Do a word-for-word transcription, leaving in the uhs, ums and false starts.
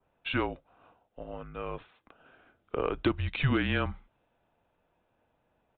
show on uh, uh, W Q A M